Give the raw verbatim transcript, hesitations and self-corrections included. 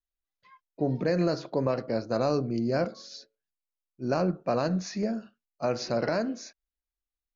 Comprèn les comarques de l'Alt Millars, l'Alt Palància, els Serrans i